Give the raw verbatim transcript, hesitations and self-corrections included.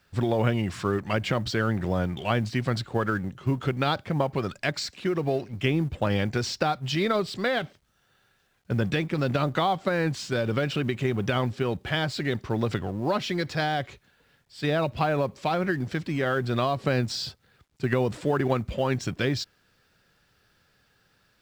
For the low-hanging fruit, my chump's Aaron Glenn, Lions defensive coordinator, who could not come up with an executable game plan to stop Geno Smith and the dink and the dunk offense that eventually became a downfield passing and prolific rushing attack. Seattle piled up five hundred fifty yards in offense to go with forty-one points that they